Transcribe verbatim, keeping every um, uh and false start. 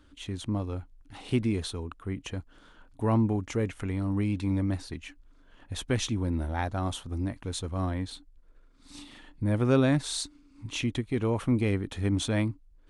His mother, a hideous old creature, grumbled dreadfully on reading the message, especially when the lad asked for the necklace of eyes. Nevertheless, she took it off and gave it to him, saying,